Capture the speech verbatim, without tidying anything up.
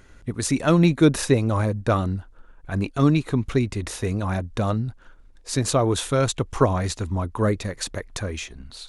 It was the only good thing I had done, and the only completed thing I had done since I was first apprised of my great expectations.